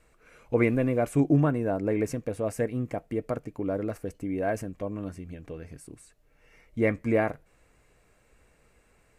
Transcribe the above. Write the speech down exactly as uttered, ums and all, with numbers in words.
o bien de negar su humanidad, la iglesia empezó a hacer hincapié particular en las festividades en torno al nacimiento de Jesús y a emplear